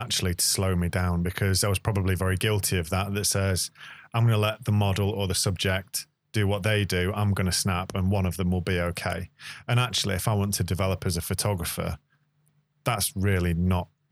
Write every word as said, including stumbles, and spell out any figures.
actually to slow me down, because I was probably very guilty of that, that says, I'm going to let the model or the subject do what they do. I'm going to snap and one of them will be okay. And actually, if I want to develop as a photographer, that's really not